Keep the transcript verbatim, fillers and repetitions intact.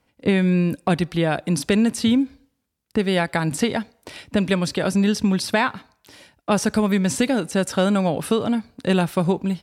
Øhm, og det bliver en spændende time. Det vil jeg garantere. Den bliver måske også en lille smule svær. Og så kommer vi med sikkerhed til at træde nogle over fødderne, eller forhåbentlig